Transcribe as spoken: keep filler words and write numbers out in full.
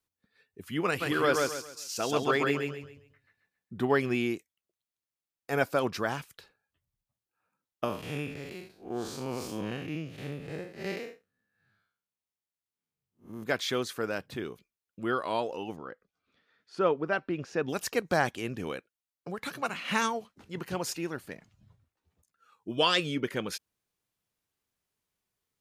If you want to hear us celebrating, celebrating during the N F L draft, oh. we've got shows for that too. We're all over it. So with that being said, let's get back into it. And we're talking about how you become a Steeler fan. Why you become a